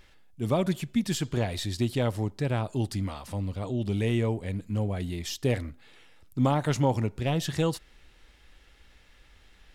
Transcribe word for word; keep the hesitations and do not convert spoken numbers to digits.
De Woutertje Pietersenprijs is dit jaar voor Terra Ultima van Raoul de Leo en Noah J. Stern. De makers mogen het prijzengeld